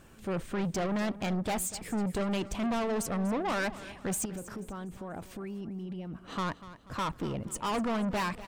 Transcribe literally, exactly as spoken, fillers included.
for a free donut, and guests who donate ten dollars or more receive a coupon for a free medium hot coffee. And it's all going back